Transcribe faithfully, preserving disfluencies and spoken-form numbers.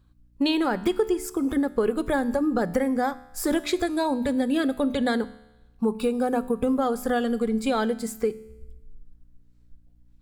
నేను అద్దెకు తీసుకుంటున్న పొరుగు ప్రాంతం భద్రంగా, సురక్షితంగా ఉంటుందని అనుకుంటున్నాను, ముఖ్యంగా నా కుటుంబ అవసరాలను గురించి ఆలోచిస్తే.